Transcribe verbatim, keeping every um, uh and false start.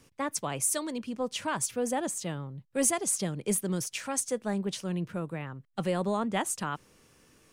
That's why so many people trust Rosetta Stone. Rosetta Stone is the most trusted language learning program, available on desktop,